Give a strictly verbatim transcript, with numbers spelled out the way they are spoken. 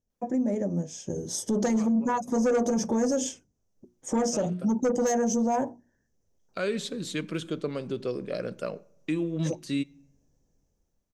a primeira, mas uh, se tu tens vontade de fazer outras coisas, força, Ah, tá. no que eu puder ajudar. É isso, é isso, é por isso que eu também estou a ligar. Então, eu meti